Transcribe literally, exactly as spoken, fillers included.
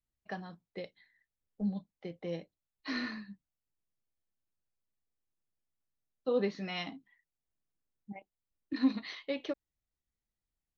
かなって思ってて。そうですね。はい。え、今日